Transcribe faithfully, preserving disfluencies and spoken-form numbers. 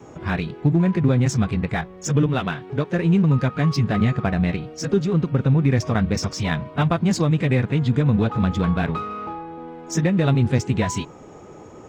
hari, hubungan keduanya semakin dekat. Sebelum lama, dokter ingin mengungkapkan cintanya kepada Mary. Setuju untuk bertemu di restoran besok siang. Tampaknya suami K D R T juga membuat kemajuan baru. Sedang dalam investigasi.